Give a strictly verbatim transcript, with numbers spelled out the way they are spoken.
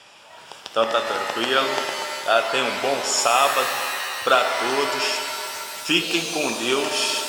Então tá tranquilo, tá? Tenha um bom sábado para todos, fiquem com Deus